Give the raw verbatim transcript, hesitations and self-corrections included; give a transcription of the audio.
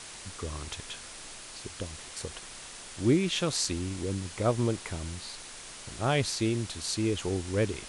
Granted, said Don Quixote. We shall see when the government comes, and I seem to see it already.